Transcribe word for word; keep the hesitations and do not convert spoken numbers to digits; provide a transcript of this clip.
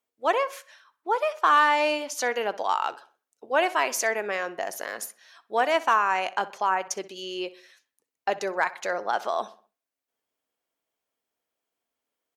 what if, what if I started a blog? What if I started my own business? What if I applied to be a director level?